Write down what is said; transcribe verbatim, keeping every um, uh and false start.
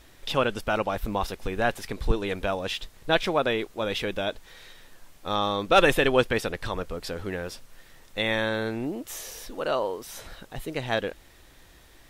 killed at this battle by Themistocles. That is completely embellished. Not sure why they why they showed that. Um, but they said it was based on a comic book, so who knows. And what else? I think I had it.